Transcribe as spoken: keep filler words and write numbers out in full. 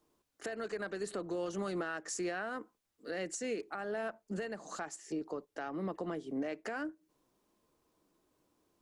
Φέρνω και ένα παιδί στον κόσμο, είμαι άξια, έτσι, αλλά δεν έχω χάσει τη θηλυκότητά μου, είμαι ακόμα γυναίκα.